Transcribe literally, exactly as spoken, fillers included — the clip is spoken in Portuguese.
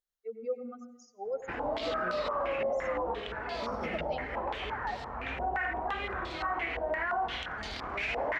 Eu vi algumas pessoas que não têm